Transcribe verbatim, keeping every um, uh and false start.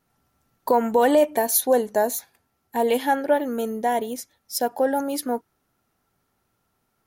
Con boletas sueltas, Alejandro Armendáriz sacó lo mismo